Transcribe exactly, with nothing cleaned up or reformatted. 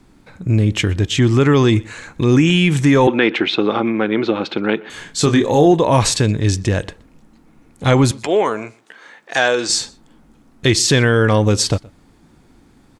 nature, that you literally leave the old nature. So I'm, my name is Austin, right? So the old Austin is dead. I was born as a sinner and all that stuff.